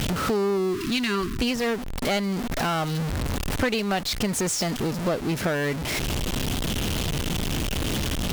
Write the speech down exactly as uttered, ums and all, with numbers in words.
who, you know, these are, and um, pretty much consistent with what we've heard.